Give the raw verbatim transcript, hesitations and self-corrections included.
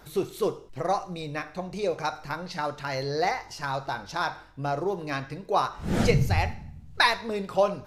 สุดๆเพราะมีนักท่องเที่ยวครับทั้งชาวไทยและชาวต่างชาติมาร่วมงานถึงกว่า เจ็ดแสนแปดหมื่น คน